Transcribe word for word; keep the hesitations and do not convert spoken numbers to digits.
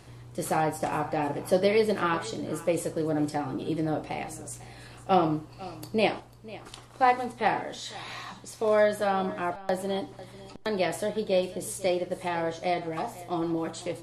decides to opt out of it. So there is an option, is basically what I'm telling you, even though it passes. Um, now, Plaquemines Parish. As far as um, our president, John Gesser, he gave his State of the Parish address on March fifteenth.